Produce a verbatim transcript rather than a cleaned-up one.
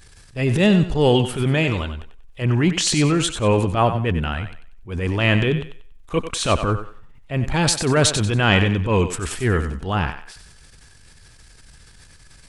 They then pulled for the mainland and reached Sealer's Cove about midnight, where they landed, cooked supper, and passed the rest of the night in the boat for fear of the blacks.